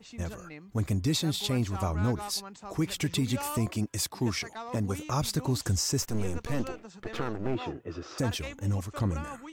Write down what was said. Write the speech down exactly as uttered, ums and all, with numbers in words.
Never. When conditions change without notice, quick strategic thinking is crucial. And with obstacles consistently impending, determination is essential in overcoming them.